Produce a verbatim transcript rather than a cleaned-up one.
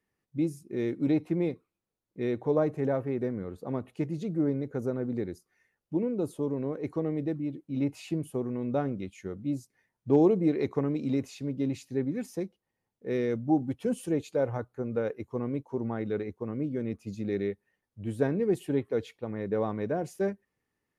Biz e, üretimi e, kolay telafi edemiyoruz ama tüketici güvenini kazanabiliriz. Bunun da sorunu ekonomide bir iletişim sorunundan geçiyor. Biz doğru bir ekonomi iletişimi geliştirebilirsek e, bu bütün süreçler hakkında ekonomi kurmayları, ekonomi yöneticileri düzenli ve sürekli açıklamaya devam ederse